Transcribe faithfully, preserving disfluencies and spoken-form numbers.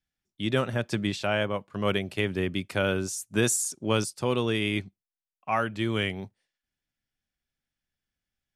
You don't have to be shy about promoting Cave Day because this was totally our doing.